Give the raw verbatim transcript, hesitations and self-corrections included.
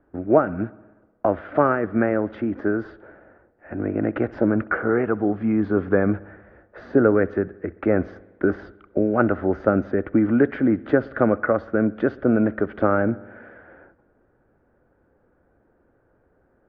one of five male cheetahs, and we're going to get some incredible views of them silhouetted against this wonderful sunset. We've literally just come across them just in the nick of time.